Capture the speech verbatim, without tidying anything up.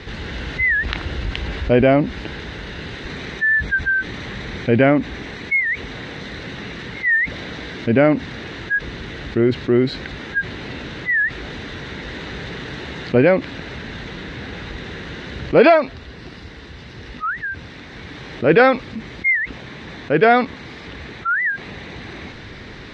Lay down. Lay down. Lay down. Bruce, Bruce. Lay down. Lay down. Lay down. Lay down.